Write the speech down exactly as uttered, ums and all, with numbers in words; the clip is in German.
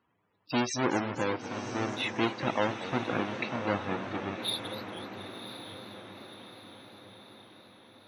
Diese Umbauten wurden später auch von einem Kinderheim genutzt.